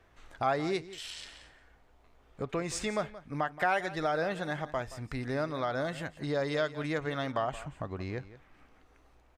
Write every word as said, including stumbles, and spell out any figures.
Aí eu tô em cima numa carga de laranja, né, rapaz? Empilhando laranja. E aí a guria vem lá embaixo. A guria.